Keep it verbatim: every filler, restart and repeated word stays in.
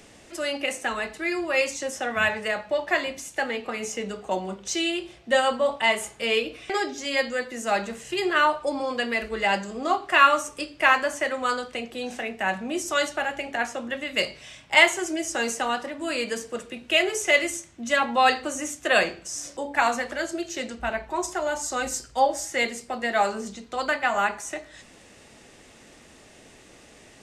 Em questão é Three Ways to Survive the Apocalypse, também conhecido como T S A. No dia do episódio final, o mundo é mergulhado no caos e cada ser humano tem que enfrentar missões para tentar sobreviver. Essas missões são atribuídas por pequenos seres diabólicos estranhos. O caos é transmitido para constelações ou seres poderosos de toda a galáxia.